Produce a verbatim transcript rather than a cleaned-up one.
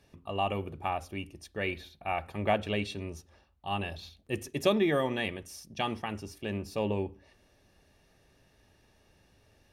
a lot over the past week. It's great. Uh, congratulations on it. It's it's under your own name. It's John Francis Flynn Solo